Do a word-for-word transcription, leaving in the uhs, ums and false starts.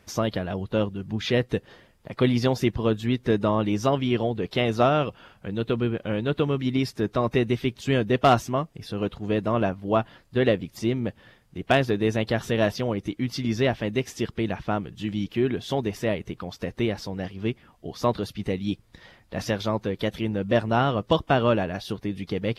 cinq à la hauteur de Bouchette. La collision s'est produite dans les environs de quinze heures. Un, automo- un automobiliste tentait d'effectuer un dépassement et se retrouvait dans la voie de la victime. Des pinces de désincarcération ont été utilisées afin d'extirper la femme du véhicule. Son décès a été constaté à son arrivée au centre hospitalier. La sergente Catherine Bernard, porte-parole à la Sûreté du Québec,